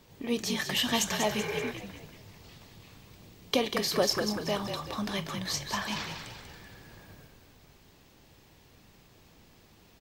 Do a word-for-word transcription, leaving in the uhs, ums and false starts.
Lui dire que je resterai avec lui, quel que soit ce que mon père entreprendrait pour nous séparer.